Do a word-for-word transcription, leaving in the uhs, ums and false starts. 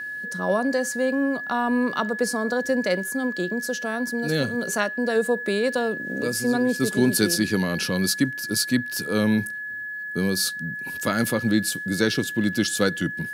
Wir trauern deswegen ähm, aber besondere Tendenzen, um gegenzusteuern, zumindest ja. von Seiten der ÖVP. Da Lassen Sie mich das grundsätzlich einmal anschauen. Es gibt, es gibt ähm, wenn man es vereinfachen will, gesellschaftspolitisch zwei Typen.